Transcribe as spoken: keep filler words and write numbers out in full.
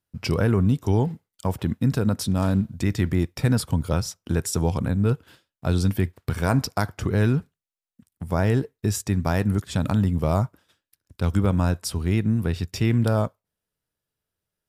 Joel und Nico auf dem internationalen D T B-Tenniskongress letzte Wochenende. Also sind wir brandaktuell, weil es den beiden wirklich ein Anliegen war, darüber mal zu reden, welche Themen da